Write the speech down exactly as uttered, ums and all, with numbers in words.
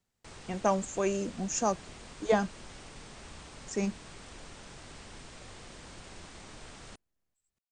Então foi um choque. Yeah. Sim.